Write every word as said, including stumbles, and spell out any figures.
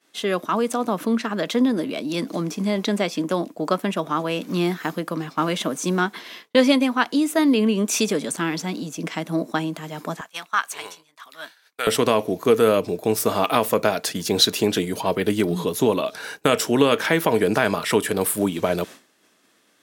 是华为遭到封杀的真正的原因。我们今天正在行动，谷歌分手华为，您还会购买华为手机吗？热线电话一三零零七九九三二三已经开通，欢迎大家拨打电话参与今天讨论。那说到谷歌的母公司哈 Alphabet 已经是停止与华为的业务合作了。那除了开放源代码授权的服务以外呢，